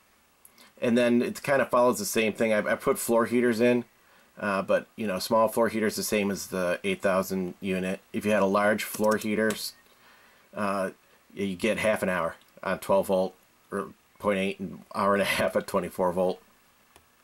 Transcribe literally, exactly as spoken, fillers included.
And then it kind of follows the same thing. I, I put floor heaters in, uh, but you know, small floor heater is the same as the eight thousand unit. If you had a large floor heaters, uh, you get half an hour on twelve volt or zero point eight, an hour and a half at twenty-four volt.